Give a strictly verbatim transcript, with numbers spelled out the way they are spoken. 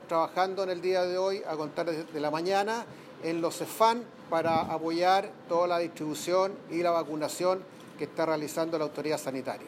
trabajando en el día de hoy a contar de la mañana en los CEFAM para apoyar toda la distribución y la vacunación que está realizando la autoridad sanitaria.